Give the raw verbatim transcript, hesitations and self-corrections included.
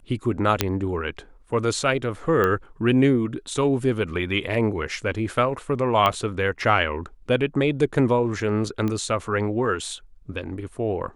He could not endure it, for the sight of her renewed so vividly the anguish that he felt for the loss of their child that it made the convulsions and the suffering worse than before.